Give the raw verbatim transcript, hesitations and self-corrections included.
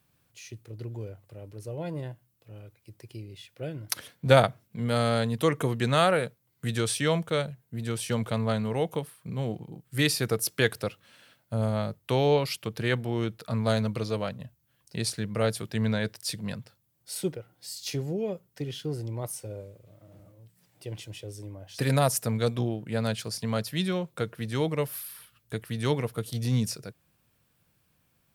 чуть-чуть про другое, про образование, про какие-то такие вещи, правильно? Да, не только вебинары, видеосъемка, видеосъемка онлайн-уроков, ну, весь этот спектр, то, что требует онлайн-образования, если брать вот именно этот сегмент. Супер. С чего ты решил заниматься тем, чем сейчас занимаешься? В две тысячи тринадцатом году я начал снимать видео как видеограф, как видеограф, как единица. Так.